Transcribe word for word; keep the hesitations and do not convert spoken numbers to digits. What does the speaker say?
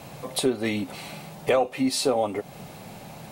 up to the L P cylinder.